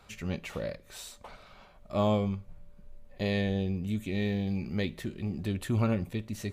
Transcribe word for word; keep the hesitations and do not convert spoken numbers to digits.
instrument tracks. Um, and you can make two, do two hundred fifty-six